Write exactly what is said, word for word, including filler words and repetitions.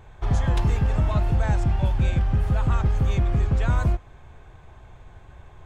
You're thinking about the basketball game, the hockey game, because John